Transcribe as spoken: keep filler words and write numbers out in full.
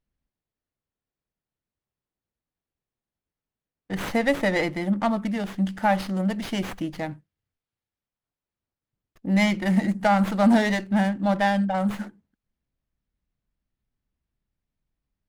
E, Seve seve ederim ama biliyorsun ki karşılığında bir şey isteyeceğim. Neydi? Dansı bana öğretme. Modern dans.